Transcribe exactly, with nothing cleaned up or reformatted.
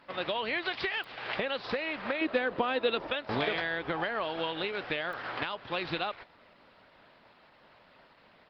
On the goal, here's a chance, and a save made there by the defense. Where Guerrero will leave it there, now plays it up.